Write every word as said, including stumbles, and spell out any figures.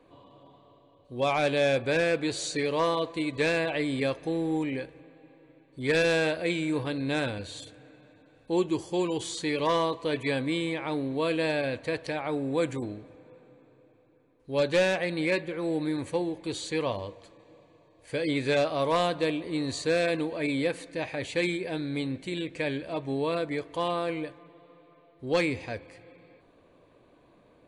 وعلى باب الصراط داع يقول: يا أيها الناس ادخلوا الصراط جميعا ولا تتعوجوا. وداع يدعو من فوق الصراط، فإذا أراد الإنسان أن يفتح شيئا من تلك الأبواب قال: ويحك